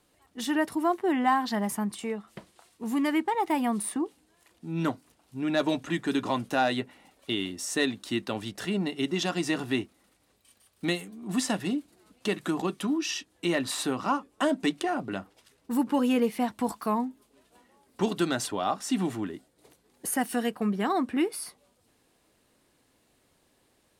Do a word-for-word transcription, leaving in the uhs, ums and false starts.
Je la trouve un peu large à la ceinture. Vous n'avez pas la taille en dessous? Non, nous n'avons plus que de grande taille. Et celle qui est en vitrine est déjà réservée. Mais vous savez, quelques retouches et elle sera impeccable. Vous pourriez les faire pour quand? Pour demain soir, si vous voulez. Ça ferait combien en plus?